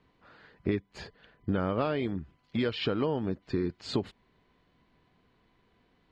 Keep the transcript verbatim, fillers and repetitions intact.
את נהריים, אי השלום, את צוף